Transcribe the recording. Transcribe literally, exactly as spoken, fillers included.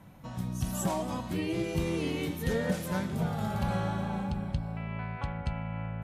Sono qui